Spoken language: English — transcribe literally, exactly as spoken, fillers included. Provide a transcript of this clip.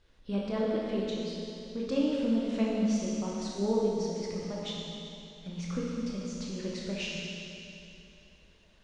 He had delicate features, redeemed from effeminacy by the swarthiness of his complexion, and his quick intensity of expression.